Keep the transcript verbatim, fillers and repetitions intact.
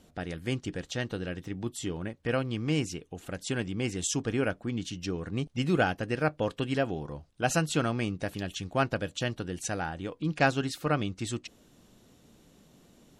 pari al venti per cento della retribuzione, per ogni mese o frazione di mese superiore a quindici giorni di durata del rapporto di lavoro. La sanzione aumenta fino al cinquanta per cento del salario in caso di sforamenti successivi.